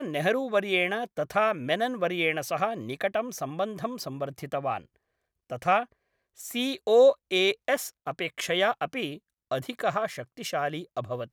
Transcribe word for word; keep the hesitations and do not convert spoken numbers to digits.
नेहरूवर्येण तथा मेनन् वर्येण सह निकटं सम्बन्धं संवर्धितवान्, तथा सी ओ ए एस् अपेक्षया अपि अधिकः शक्तिशाली अभवत्।